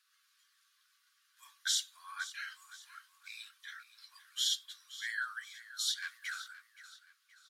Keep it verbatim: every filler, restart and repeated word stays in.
Bookspot aimed her close to Marion Center.